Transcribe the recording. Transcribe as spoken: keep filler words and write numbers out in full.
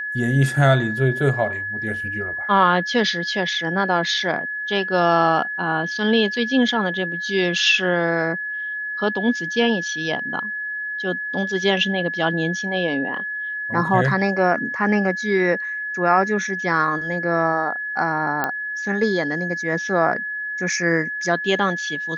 演艺生涯里最最好的一部电视剧了吧？啊，确实确实，那倒是。这个呃，孙俪最近上的这部剧是和董子健一起演的，就董子健是那个比较年轻的演员，然后他 OK，那个他那个剧主要就是讲那个呃孙俪演的那个角色就是比较跌宕起伏。